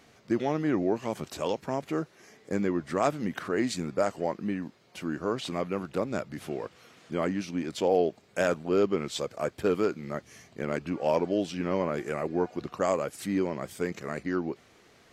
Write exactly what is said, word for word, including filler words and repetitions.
They wanted me to work off a teleprompter, and they were driving me crazy in the back, wanting me to rehearse, and I've never done that before. You know, I usually, it's all ad lib, and it's I, I pivot, and I and I do audibles, you know, and I and I work with the crowd. I feel and I think and I hear what